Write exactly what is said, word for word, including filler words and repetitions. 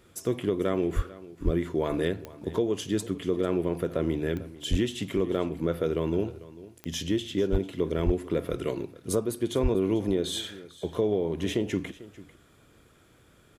sto kilogramów marihuany, około trzydzieści kilogramów amfetaminy, trzydzieści kilogramów mefedronu i trzydzieści jeden kilogramów klefedronu. Zabezpieczono również około dziesięć